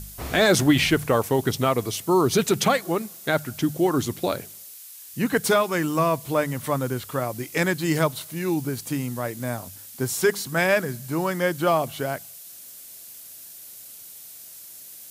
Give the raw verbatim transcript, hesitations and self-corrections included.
As we shift our focus now to the Spurs, it's a tight one after two quarters of play. You could tell they love playing in front of this crowd. The energy helps fuel this team right now. The sixth man is doing their job, Shaq.